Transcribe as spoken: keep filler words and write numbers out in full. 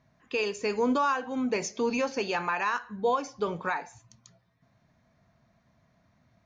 que el segundo álbum de estudio se llamará Boys Don't Cry.